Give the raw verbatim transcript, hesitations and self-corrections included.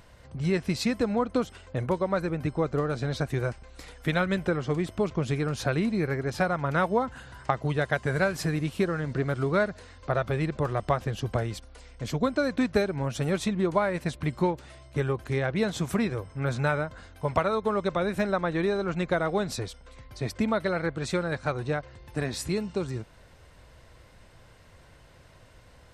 diecisiete muertos en poco más de veinticuatro horas en esa ciudad. Finalmente los obispos consiguieron salir y regresar a Managua, a cuya catedral se dirigieron en primer lugar para pedir por la paz en su país. En su cuenta de Twitter, Monseñor Silvio Báez explicó que lo que habían sufrido no es nada comparado con lo que padecen la mayoría de los nicaragüenses. Se estima que la represión ha dejado ya trescientos diez